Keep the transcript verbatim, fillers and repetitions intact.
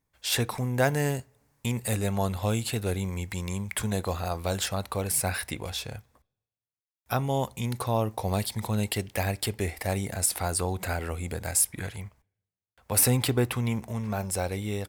شکوندن این المان هایی که داریم میبینیم تو نگاه اول شاید کار سختی باشه، اما این کار کمک میکنه که درک بهتری از فضا و طراحی به دست بیاریم، واسه اینکه بتونیم اون منظره